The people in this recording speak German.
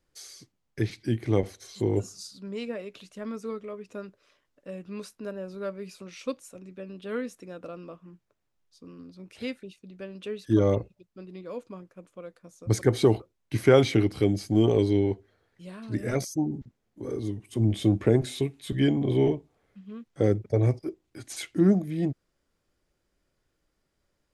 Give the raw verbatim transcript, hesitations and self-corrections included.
Echt ekelhaft. So. Das ist mega eklig. Die haben ja sogar, glaube ich, dann, äh, die mussten dann ja sogar wirklich so einen Schutz an die Ben Jerry's Dinger dran machen. So ein, so ein Käfig für die Ben Jerry's Ja, Packung, damit man die nicht aufmachen kann vor der Kasse. aber es gab ja auch gefährlichere Trends, ne? Also so Ja, die ja. ersten, also zum, zu den Pranks zurückzugehen, so, Mhm. äh, dann hat jetzt irgendwie